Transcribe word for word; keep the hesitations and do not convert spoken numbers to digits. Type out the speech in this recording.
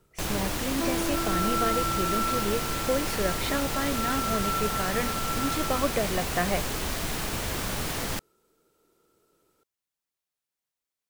Snorkelling जैसे पानी वाले खेलों के लिए कोई सुरक्षा उपाय ना होने के कारण मुझे बहुत डर लगता है।